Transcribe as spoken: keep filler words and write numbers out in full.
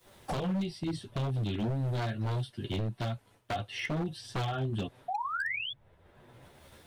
Cornices of the room were mostly intact, but showed signs of